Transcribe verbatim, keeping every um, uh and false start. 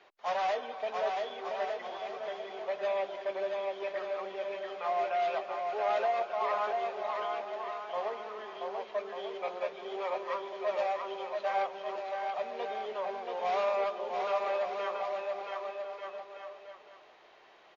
أرأيت الذي يكذب فذلك الذي يدعو اليتيم ولا يحض على طعام المسكين فويل للمصلين الذين هم عن صلاتهم ساهون الذين هم يراءون ويمنعون